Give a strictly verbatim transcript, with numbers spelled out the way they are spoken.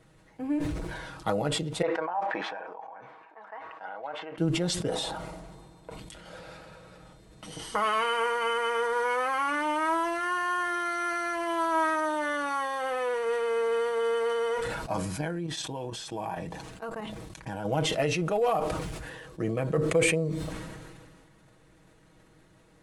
Mm-hmm. I want you to take the mouthpiece out of the horn. Okay. And I want you to do just this. A very slow slide. Okay. And I want you, as you go up, remember pushing